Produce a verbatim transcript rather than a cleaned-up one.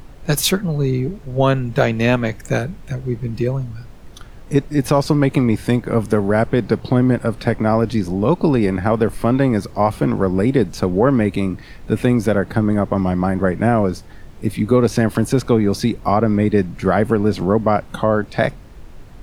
That's certainly one dynamic that, that we've been dealing with. It, it's also making me think of the rapid deployment of technologies locally and how their funding is often related to war making. The things that are coming up on my mind right now is if you go to San Francisco, you'll see automated driverless robot car tech